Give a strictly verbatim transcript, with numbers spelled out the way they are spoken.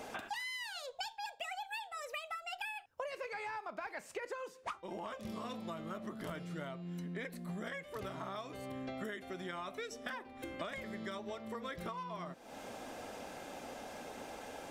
Yay! Make me a billion rainbows, Rainbow Maker! What do you think I am, a bag of Skittles? Oh, I love my leprechaun trap. It's great for the house, great for the office. Heck, I even got one for my car.